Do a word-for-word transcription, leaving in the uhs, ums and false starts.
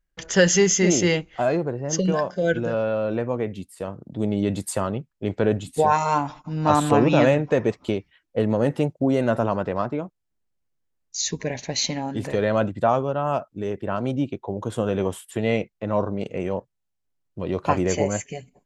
Cioè, sì, sì, Sì, sì, allora io per sono esempio d'accordo. l- l'epoca egizia, quindi gli egiziani, l'impero egizio, Wow, mamma mia, assolutamente perché è il momento in cui è nata la matematica, super il affascinante. teorema di Pitagora, le piramidi, che comunque sono delle costruzioni enormi e io voglio capire come, Pazzesche.